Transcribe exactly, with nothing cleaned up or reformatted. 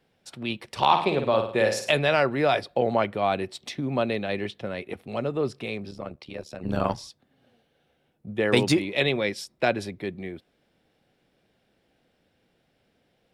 week talking about this, and then I realized, oh my God, it's two Monday Nighters tonight. If one of those games is on T S N no. Plus, there they will do. be. Anyways, that is a good news.